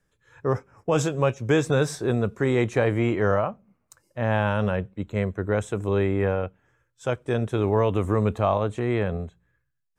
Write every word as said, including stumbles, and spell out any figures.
There wasn't much business in the pre-H I V era, and I became progressively uh, sucked into the world of rheumatology and